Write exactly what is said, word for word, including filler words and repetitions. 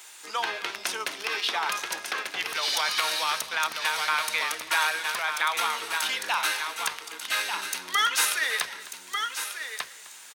No circulation. If no one no one clap, no one get down, crack a one, killer, killer. Mercy.